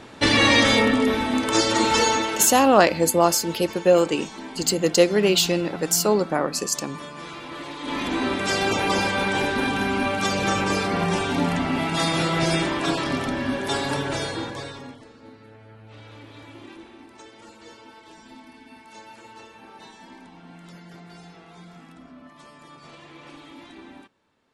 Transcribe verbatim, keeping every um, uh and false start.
The satellite has lost some capability due to the degradation of its solar power system.